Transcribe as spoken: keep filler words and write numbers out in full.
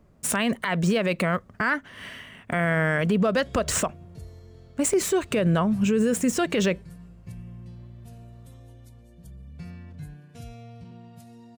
scène habillée avec un, hein, un, des bobettes pas de fond. Mais c'est sûr que non. Je veux dire, c'est sûr que je